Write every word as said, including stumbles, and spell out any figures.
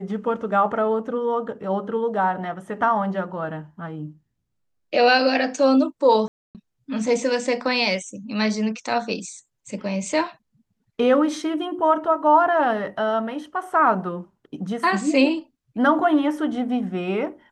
de Portugal para outro, loga- outro lugar, né? Você tá onde agora? Aí. Eu agora tô no Porto. Não sei se você conhece. Imagino que talvez. Você conheceu? Eu estive em Porto agora, ah, mês passado. De, Ah, de- sim. não conheço de viver,